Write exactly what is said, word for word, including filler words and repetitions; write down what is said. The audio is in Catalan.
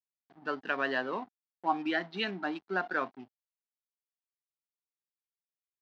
del treballador quan viatgi en vehicle propi.